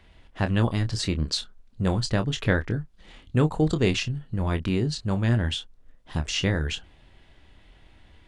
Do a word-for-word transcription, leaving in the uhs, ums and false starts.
have no antecedents, no established character, no cultivation, no ideas, no manners, have shares.